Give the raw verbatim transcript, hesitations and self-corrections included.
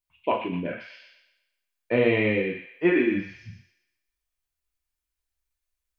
fucking mess. And it is